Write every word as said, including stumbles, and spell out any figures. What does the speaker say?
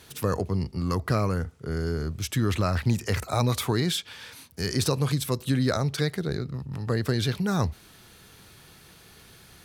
waar op een lokale uh, bestuurslaag niet echt aandacht voor is. Uh, is dat nog iets wat jullie je aantrekken? Waarvan je zegt, nou...